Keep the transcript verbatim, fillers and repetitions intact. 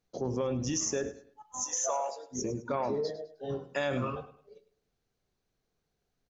quatre-vingt-dix-sept, six cent cinquante, M.